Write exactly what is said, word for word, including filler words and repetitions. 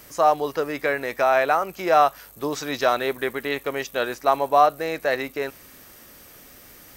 सा मुलतवी करने का ऐलान किया। दूसरी जानिब डिप्टी कमिश्नर इस्लामाबाद ने तहरीक